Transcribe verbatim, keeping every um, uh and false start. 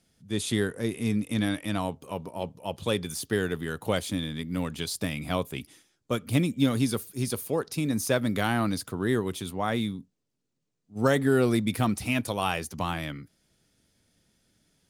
this year in in a, and I'll, I'll I'll play to the spirit of your question and ignore just staying healthy. But Kenny, you know, he's a he's a fourteen and seven guy on his career, which is why you regularly become tantalized by him.